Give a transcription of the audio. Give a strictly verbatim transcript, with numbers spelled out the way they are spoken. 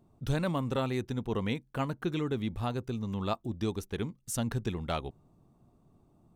ധനമന്ത്രാലയത്തിനു പുറമെ കണക്കുകളുടെ വിഭാഗത്തിൽ നിന്നുള്ള ഉദ്യോഗസ്ഥരും സംഘത്തിലുണ്ടാകും